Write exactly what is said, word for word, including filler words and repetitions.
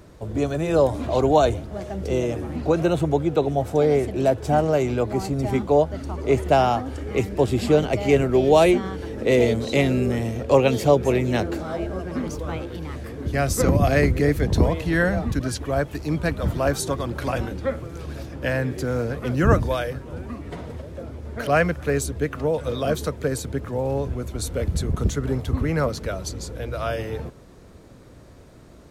Bienvenido a Uruguay. Eh, cuéntenos un poquito cómo fue la charla y lo que significó esta exposición aquí en Uruguay, eh, en, eh, organizado por I N A C. Yeah, so I gave a talk here to describe the impact of livestock on climate. And uh, in Uruguay, climate plays a big role, uh, livestock plays a big role with respect to contributing to greenhouse gases. And I